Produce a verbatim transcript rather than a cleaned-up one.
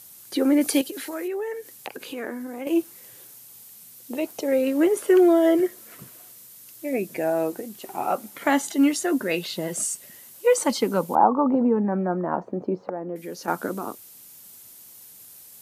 Do you want me to take it for you, Win? Look here, ready? Victory, Winston won. Here you go, good job. Preston, you're so gracious. You're such a good boy. I'll go give you a num-num now since you surrendered your soccer ball.